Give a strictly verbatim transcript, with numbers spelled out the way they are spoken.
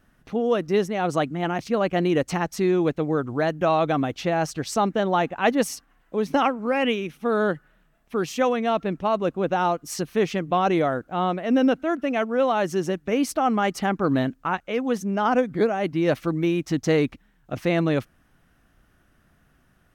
pool at Disney, I was like, man, I feel like I need a tattoo with the word Red Dog on my chest or something. Like, I just was not ready for for showing up in public without sufficient body art. Um, and then the third thing I realized is that based on my temperament, I, it was not a good idea for me to take a family of